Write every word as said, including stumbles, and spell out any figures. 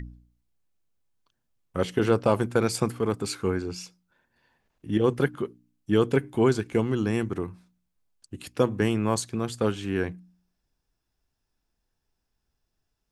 Acho que eu já estava interessado por outras coisas. E outra, co- e outra coisa que eu me lembro, e que também, nossa, que nostalgia.